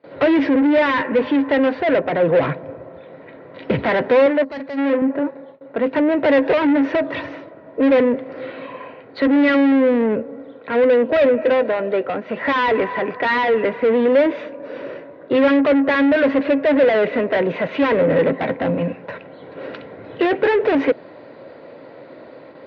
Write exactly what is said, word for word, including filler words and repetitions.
Hoy es un día de fiesta no solo para Iguá, es para todo el departamento, pero es también para todos nosotros. Miren, yo vine a un, a un encuentro donde concejales, alcaldes, ediles iban contando los efectos de la descentralización en el departamento. Y de pronto se